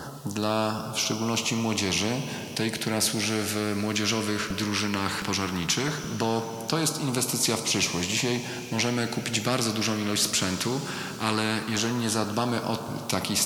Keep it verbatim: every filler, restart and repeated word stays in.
dla w szczególności młodzieży, tej, która służy w młodzieżowych drużynach pożarniczych, bo to jest inwestycja w przyszłość. Dzisiaj możemy kupić bardzo dużą ilość sprzętu, ale jeżeli nie zadbamy o taki